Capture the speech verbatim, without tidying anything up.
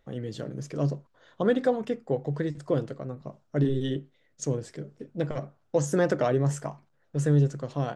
イメージあるんですけど、あと、アメリカも結構国立公園とかなんかありそうですけど、なんかおすすめとかありますか？ヨセミテとか、はい。